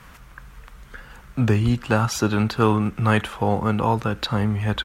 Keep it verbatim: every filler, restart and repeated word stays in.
The heat lasted until nightfall, and all that time we had to